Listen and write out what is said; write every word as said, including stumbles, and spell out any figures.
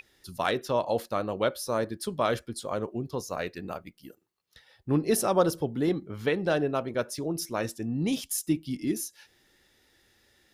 weiter auf deiner Webseite, zum Beispiel zu einer Unterseite navigieren. Nun ist aber das Problem, wenn deine Navigationsleiste nicht sticky ist,